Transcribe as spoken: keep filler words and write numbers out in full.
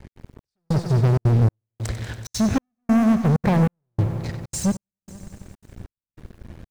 十